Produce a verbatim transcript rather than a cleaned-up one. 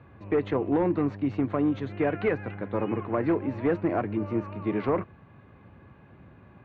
обеспечил Лондонский симфонический оркестр, которым руководил известный аргентинский дирижер